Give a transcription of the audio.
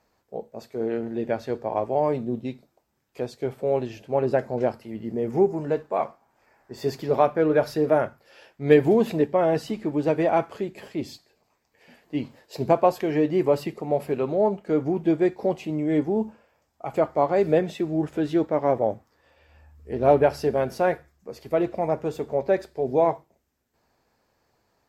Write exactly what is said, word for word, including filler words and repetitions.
Bon, parce que les versets auparavant, il nous dit qu'est-ce que font justement les inconvertis. Il dit, mais vous, vous ne l'êtes pas. Et c'est ce qu'il rappelle au verset vingt. Mais vous, ce n'est pas ainsi que vous avez appris Christ. Il dit, ce n'est pas parce que j'ai dit, voici comment fait le monde, que vous devez continuer, vous, à faire pareil, même si vous le faisiez auparavant. Et là, au verset vingt-cinq, parce qu'il fallait prendre un peu ce contexte pour voir